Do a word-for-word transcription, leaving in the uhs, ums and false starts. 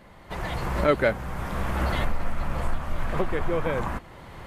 Okay. Okay, go ahead.